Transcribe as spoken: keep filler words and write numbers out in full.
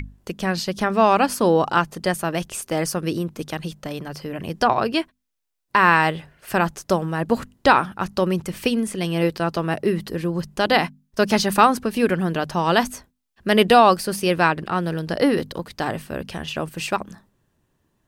Det kanske kan vara så att dessa växter som vi inte kan hitta i naturen idag är för att de är borta, att de inte finns längre utan att de är utrotade. De kanske fanns på fjortonhundratalet, men idag så ser världen annorlunda ut och därför kanske de försvann.